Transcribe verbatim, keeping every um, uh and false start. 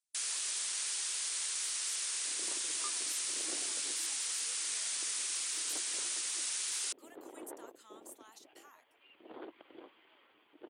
Go to coins dot com slash pack.